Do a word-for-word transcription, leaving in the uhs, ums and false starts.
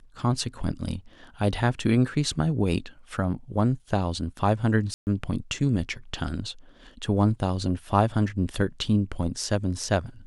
Consequently, I'd have to increase my weight from one thousand five hundred seven point two metric tons to one thousand five hundred thirteen point seven seven,